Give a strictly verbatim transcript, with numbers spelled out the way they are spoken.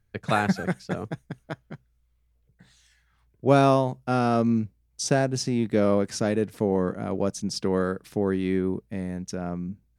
a classic. So, well, um, sad to see you go. Excited for uh, what's in store for you, and um,